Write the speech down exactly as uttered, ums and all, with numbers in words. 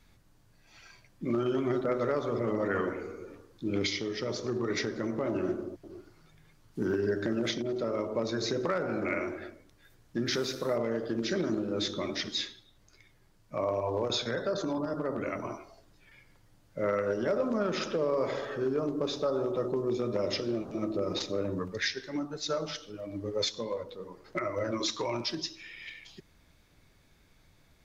Ну, я так разу говорил, что сейчас выборчая кампания. И, конечно, эта позиция правильная. Інша справа, яким чином її скончить. Ось это основная проблема. Я думаю, что он поставил такую задачу, он это своим выборщикам обещал, что он обовязково эту войну скончить.